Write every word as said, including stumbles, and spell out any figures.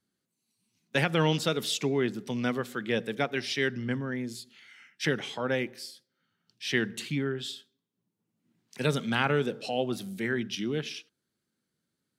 They have their own set of stories that they'll never forget. They've got their shared memories, shared heartaches, shared tears. It doesn't matter that Paul was very Jewish.